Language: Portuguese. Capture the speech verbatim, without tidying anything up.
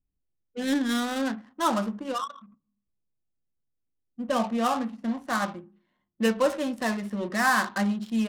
Uhum. Não, mas o pior. Então, o pior é que você não sabe. Depois que a gente saiu desse lugar, a gente